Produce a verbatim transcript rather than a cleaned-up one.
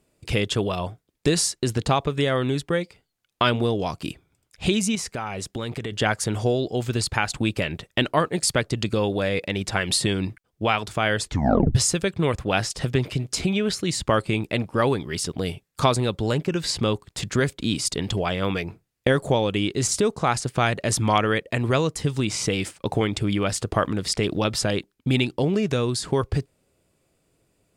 K H O L. This is the top of the hour news break. I'm Will Walkie. Hazy skies blanketed Jackson Hole over this past weekend and aren't expected to go away anytime soon. Wildfires throughout the Pacific Northwest have been continuously sparking and growing recently, causing a blanket of smoke to drift east into Wyoming. Air quality is still classified as moderate and relatively safe, according to a U S Department of State website, meaning only those who are